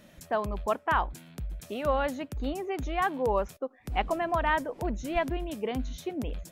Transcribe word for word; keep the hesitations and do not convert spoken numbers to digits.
estão no portal. E hoje, quinze de agosto, é comemorado o Dia do Imigrante Chinês.